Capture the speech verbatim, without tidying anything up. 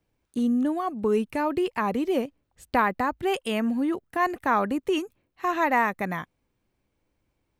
ᱤᱧ ᱱᱚᱶᱟ ᱵᱟᱹᱭᱠᱟᱹᱣᱰᱤ ᱟᱹᱨᱤ ᱨᱮ ᱥᱴᱟᱨᱴᱟᱯ ᱨᱮ ᱮᱢ ᱦᱩᱭᱩᱜ ᱠᱟᱱ ᱠᱟᱹᱣᱰᱤ ᱛᱮᱧ ᱦᱟᱦᱟᱲᱟ ᱟᱠᱟᱱᱟ ᱾